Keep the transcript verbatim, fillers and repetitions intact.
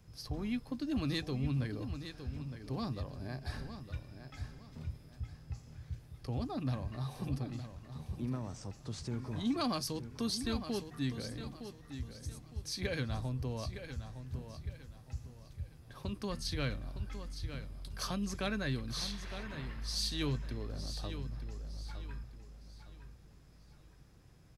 そういうことでもねえと思うんだけど、どうなんだろうね。どうなんだろうな、本当に。今はそっとしておこう。今はそっとしておこうっていうか、違うよな、本当は。本当は違うよな。感づかれないようにしようってことだよな、多分。